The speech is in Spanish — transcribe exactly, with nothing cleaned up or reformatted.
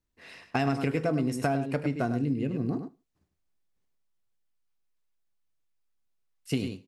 Además, creo que también está el Capitán del Invierno, ¿no? Sí.